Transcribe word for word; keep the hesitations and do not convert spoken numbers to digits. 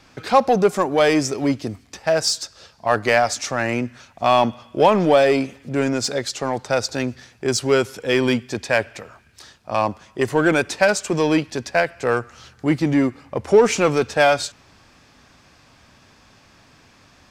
A couple different ways that we can test our gas train. Um, one way doing this external testing is with a leak detector. Um, if we're going to test with a leak detector, we can do a portion of the test